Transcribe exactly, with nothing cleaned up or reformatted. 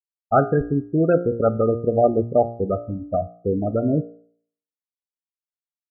Altre culture potrebbero trovarlo troppo da contatto, ma da noi